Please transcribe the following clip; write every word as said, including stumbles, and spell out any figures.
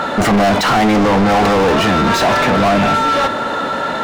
from a tiny little mill village in South Carolina.